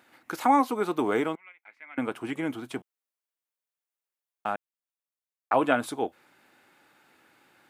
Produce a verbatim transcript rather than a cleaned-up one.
그 상황 속에서도 왜 이런 혼란이 발생하는가, 조직위는 도대체 아, 나오지 않을 수가 없고